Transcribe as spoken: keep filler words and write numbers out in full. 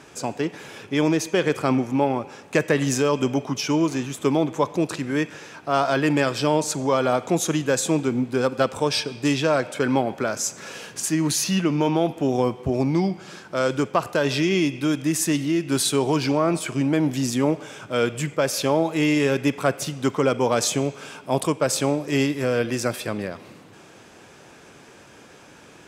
santé. Et on espère être un mouvement catalyseur de beaucoup de choses et justement de pouvoir contribuer à, à l'émergence ou à la consolidation d'approches déjà actuellement en place. C'est aussi le moment pour, pour nous euh, de partager et de, d'essayer de se rejoindre sur une même vision euh, du patient et euh, des pratiques de collaboration entre patients et euh, les infirmières.